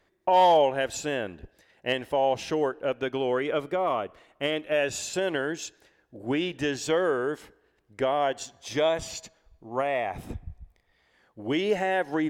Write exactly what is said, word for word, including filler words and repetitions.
All have sinned and fall short of the glory of God. And as sinners, we deserve God's just wrath. We have re-